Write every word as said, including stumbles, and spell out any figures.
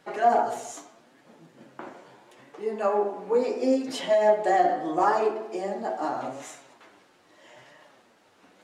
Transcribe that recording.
Like us. You know, we each have that light in us